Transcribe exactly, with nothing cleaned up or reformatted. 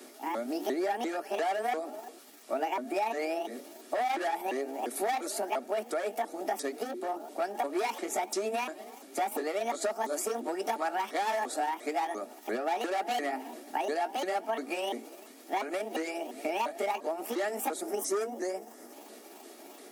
a mi querido amigo Gerardo, por la cantidad de horas de esfuerzo que ha puesto esta junta a su equipo, cuántos viajes a China, ya se le ven los ojos así un poquito más rasgados a Gerardo, pero valió la pena, valió la pena porque realmente generaste la confianza suficiente